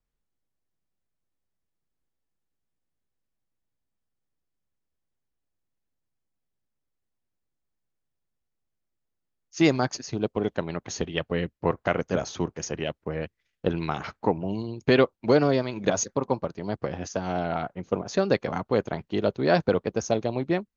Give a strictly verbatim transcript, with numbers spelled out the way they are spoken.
Sí, es más accesible por el camino que sería, pues, por carretera sur, que sería, pues, el más común. Pero bueno, Yamin, gracias por compartirme, pues, esa información de que va, pues, tranquila tu viaje. Espero que te salga muy bien.